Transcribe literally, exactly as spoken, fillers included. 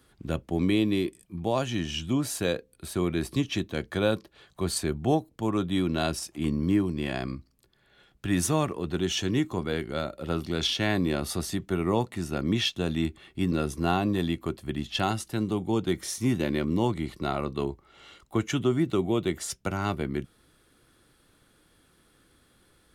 da pomeni Božji ždu se, se uresniči takrat, ko se Bog porodi v nas in mi v njem. Prizor odrešenikovega razglašenja so si preroki zamišljali in naznanjali kot veličasten dogodek snidenja mnogih narodov, kot čudovit dogodek sprave med